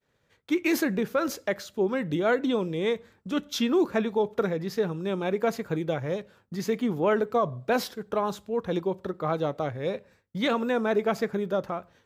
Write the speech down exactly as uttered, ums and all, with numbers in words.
कि इस defence expo में डीआरडीओ ने जो चिनूक हेलीकॉप्टर है, जिसे हमने अमेरिका से खरीदा है, जिसे कि वर्ल्ड का बेस्ट ट्रांसपोर्ट हेलीकॉप्टर कहा जाता है, ये हमने अमेरिका से खरीदा था।